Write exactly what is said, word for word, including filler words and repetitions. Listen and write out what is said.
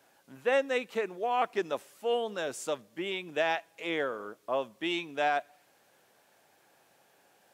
then they can walk in the fullness of being that heir, of being that